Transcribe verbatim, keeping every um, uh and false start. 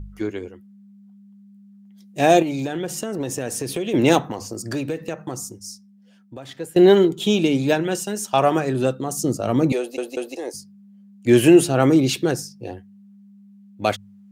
görüyorum. Eğer ilgilenmezseniz mesela size söyleyeyim ne yapmazsınız? Gıybet yapmazsınız. Başkasınınkiyle ilgilenmezseniz harama el uzatmazsınız. Harama göz göz değilsiniz. Gözünüz harama ilişmez yani. Baş